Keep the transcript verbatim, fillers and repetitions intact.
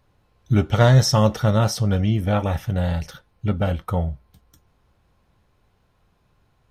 Le prince entraîna son ami vers la fenêtre, le balcon.